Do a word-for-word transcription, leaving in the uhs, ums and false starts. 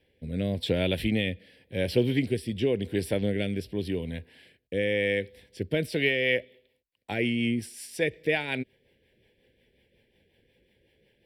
Come no? Cioè alla fine, eh, soprattutto in questi giorni in cui è stata una grande esplosione, eh, se penso che ai sette anni